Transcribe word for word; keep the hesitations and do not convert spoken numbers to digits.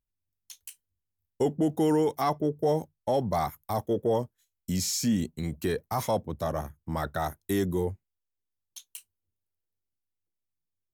Okpokoro akwụkwọ ọba akwụkwọ isii nke ahọpụtara maka ịgụ.